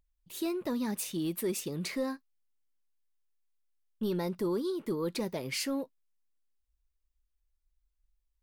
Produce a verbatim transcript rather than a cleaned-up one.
天都要骑自行车。你们读一读这本书。